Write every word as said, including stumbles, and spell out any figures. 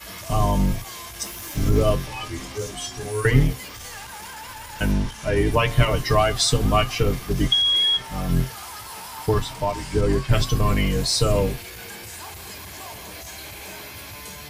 um, the Bobby Joe story, and I like how it drives so much of the. Um, of course, Bobby Joe, your testimony is so